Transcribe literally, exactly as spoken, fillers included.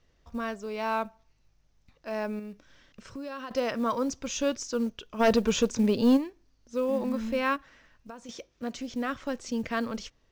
mal so, ja, ähm, früher hat er immer uns beschützt und heute beschützen wir ihn, so mhm. ungefähr, was ich natürlich nachvollziehen kann und ich